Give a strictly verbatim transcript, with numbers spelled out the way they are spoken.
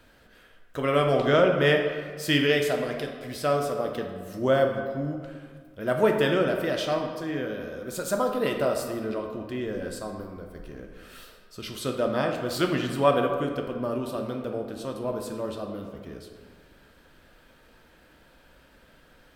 complètement mongol, mais c'est vrai que ça manquait de puissance, ça manquait de voix beaucoup. La voix était là, la fille elle chante, tu sais, euh, ça, ça manquait d'intensité, là, genre côté euh, Sandman. Là, fait que ça, je trouve ça dommage. Mais c'est ça, moi j'ai dit, ouais, ben là, pourquoi t'as pas demandé au Sandman de monter le son? Elle dit, ouais, ben c'est leur Sandman. Fait que